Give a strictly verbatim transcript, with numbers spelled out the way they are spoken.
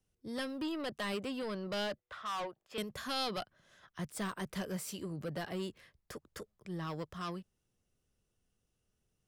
ꯂꯝꯕꯤ ꯃꯇꯥꯏꯗ ꯌꯣꯟꯕ ꯊꯥꯎ ꯆꯦꯟꯊꯕ ꯑꯆꯥ ꯑꯊꯛ ꯑꯁꯤ ꯎꯕꯗ ꯑꯩ ꯊꯨꯛ ꯊꯨꯛ ꯂꯥꯎꯕ ꯐꯥꯎꯏ꯫